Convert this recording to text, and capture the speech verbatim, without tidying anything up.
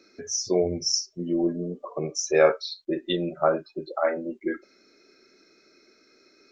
Mendelssohns Violinkonzert beinhaltet einige